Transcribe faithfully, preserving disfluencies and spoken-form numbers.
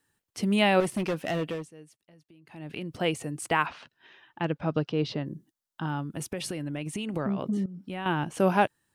to me, I always think of editors as as being kind of in place and staff at a publication, um, especially in the magazine world. Mm-hmm. Yeah. So how